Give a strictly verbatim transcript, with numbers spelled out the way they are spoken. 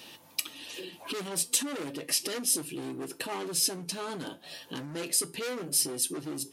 He has toured extensively with Carlos Santana and makes appearances with his